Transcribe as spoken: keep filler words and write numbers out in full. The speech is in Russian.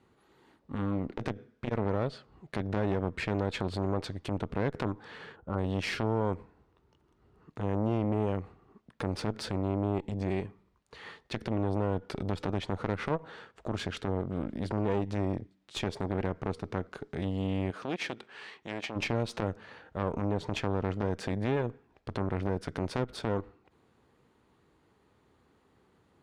Это первый раз, когда я вообще начал заниматься каким-то проектом, еще не имея концепции, не имея идеи. Те, кто меня знают достаточно хорошо, в курсе, что из меня идеи, честно говоря, просто так и хлыщут. И очень часто у меня сначала рождается идея, потом рождается концепция,